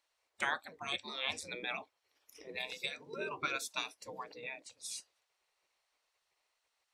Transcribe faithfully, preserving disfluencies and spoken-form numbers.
dark and bright lines in the middle, and then you get a little bit of stuff toward the edges.